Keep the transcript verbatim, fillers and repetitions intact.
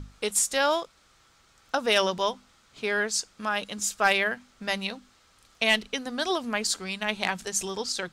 it's still available. Here's my Inspire menu, and in the middle of my screen I have this little circle